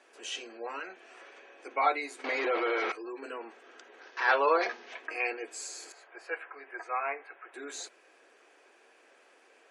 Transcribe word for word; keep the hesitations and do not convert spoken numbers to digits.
Machine one. The body is made of an aluminum alloy, and it's specifically designed to produce